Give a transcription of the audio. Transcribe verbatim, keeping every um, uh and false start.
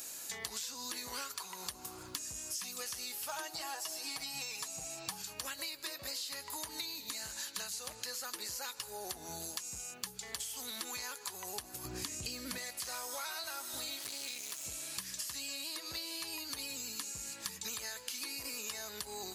Uzuri wako siwezi fanya siri, wanibebeshe gunia la zote zambi zako. Sumu yako imetawala mwili, si mimi ni akili yangu.